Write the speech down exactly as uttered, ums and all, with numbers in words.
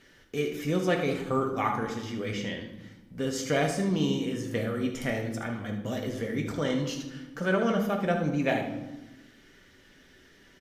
It feels like a Hurt Locker situation. The stress in me is very tense. I'm, my butt is very clenched because I don't want to fuck it up and be that